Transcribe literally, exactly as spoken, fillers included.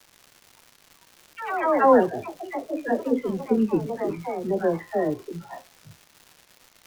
However, technical efficiency never occurred in practice.